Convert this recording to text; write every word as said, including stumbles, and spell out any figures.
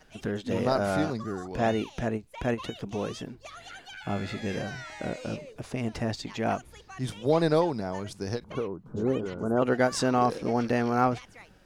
Thursday. We're not uh, feeling very well. Patty, Patty, Patty took the boys and obviously did a, a, a fantastic job. He's one and zero now as the head coach. Really? When Elder got sent off, yeah. the one day when I was